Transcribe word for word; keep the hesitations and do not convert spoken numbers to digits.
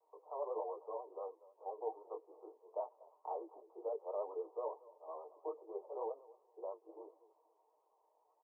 차원을 넘어서 이런 정보 분석 기술, 그러니까 아이씨티가 결합을 해서 어, 스포츠계의 새로운 이런 비즈니스